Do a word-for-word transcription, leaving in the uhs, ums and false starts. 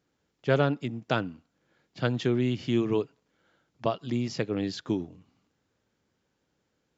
Jalan Intan, Chancery Hill Road, Bartley Secondary School.